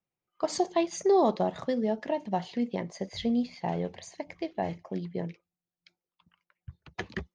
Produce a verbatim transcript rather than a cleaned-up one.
Gosodais nod o archwilio graddfa llwyddiant a triniaethau o bersbectifau cleifion.